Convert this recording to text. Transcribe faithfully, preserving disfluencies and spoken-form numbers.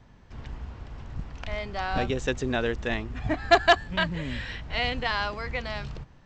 And uh, I guess that's another thing. And uh, we're gonna